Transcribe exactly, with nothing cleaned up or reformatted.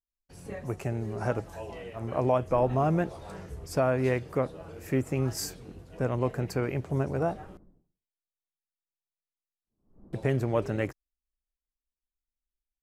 We can had a, a light bulb moment, so yeah, got a few things that I'm looking to implement with that. Depends on what the next